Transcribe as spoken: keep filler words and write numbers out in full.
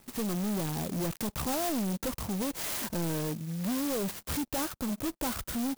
phénomène il y a, il y a quatre ans, où on peut retrouver euh, des street art un peu partout,